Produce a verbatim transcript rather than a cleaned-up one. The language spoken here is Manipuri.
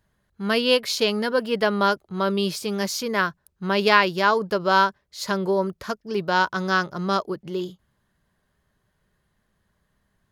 ꯃꯌꯦꯛ ꯁꯦꯡꯅꯕꯒꯤꯗꯃꯛ, ꯃꯃꯤꯁꯤꯡ ꯑꯁꯤꯅ ꯃꯌꯥ ꯌꯥꯎꯗꯕ ꯁꯪꯒꯣꯝ ꯊꯛꯂꯤꯕ ꯑꯉꯥꯡ ꯑꯃ ꯎꯠꯂꯤ꯫